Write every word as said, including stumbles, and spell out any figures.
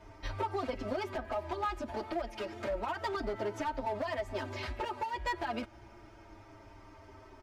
Проходить виставка в Палаці Потоцьких. Триватиме до тридцятого вересня. Приходьте та від...